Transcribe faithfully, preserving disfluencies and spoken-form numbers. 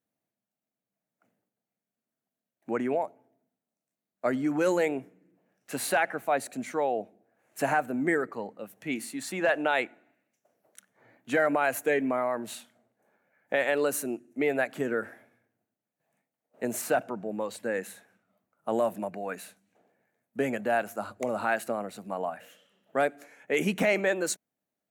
What do you want? Are you willing to sacrifice control to have the miracle of peace? You see, that night, Jeremiah stayed in my arms. And, and listen, me and that kid are inseparable most days. I love my boys. Being a dad is the, one of the highest honors of my life, right? He came in this